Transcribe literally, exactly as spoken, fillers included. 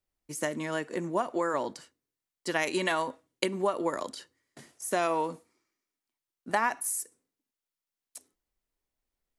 he said, and you're like, in what world did I, you know, in what world? So that's,